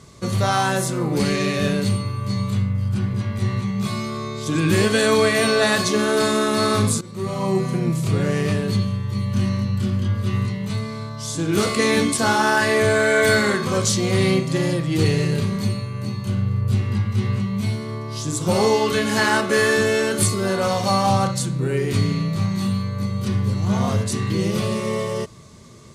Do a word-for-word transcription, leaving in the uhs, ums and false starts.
The thighs are wet. Still living with legends, a groping thread. Still looking tired, but she ain't dead yet. She's holding habits that are hard to break, they're hard to get.